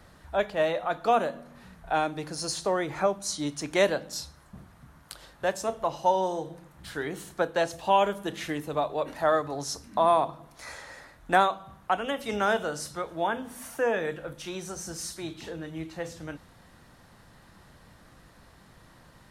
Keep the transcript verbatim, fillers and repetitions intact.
Okay, I got it, um, because the story helps you to get it. That's not the whole truth, but that's part of the truth about what parables are. Now, I don't know if you know this, but one third of Jesus' speech in the New Testament